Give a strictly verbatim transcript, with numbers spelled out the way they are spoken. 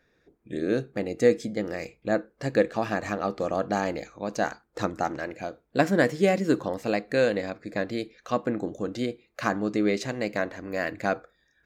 หรือแมเนเจอร์คิดยังไงและถ้าเกิดเขาหาทางเอาตัวรอดได้เนี่ยเขาก็จะทำตามนั้นครับลักษณะที่แย่ที่สุดของ slacker เนี่ยครับคือการที่เขาเป็นกลุ่มคนที่ขาด motivation ในการทำงานครับ